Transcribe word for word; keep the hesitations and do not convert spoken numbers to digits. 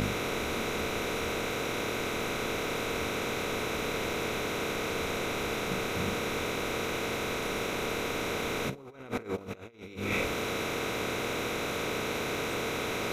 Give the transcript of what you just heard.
Muy buena pregunta. Y